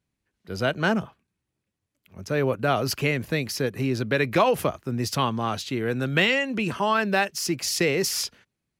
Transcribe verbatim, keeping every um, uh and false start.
Does that matter? I'll tell you what does. Cam thinks that he is a better golfer than this time last year. And the man behind that success